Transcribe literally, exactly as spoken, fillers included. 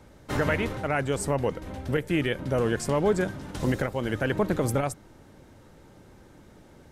Говорит Радио Свобода. В эфире «Дороги к свободе». У микрофона Виталий Портников. Здравствуйте.